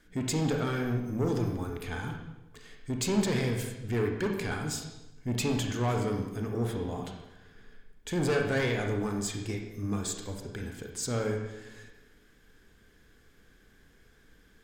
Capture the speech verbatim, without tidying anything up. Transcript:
who tend to own more than one car, who tend to have very big cars, who tend to drive them an awful lot. Turns out they are the ones who get most of the benefit. So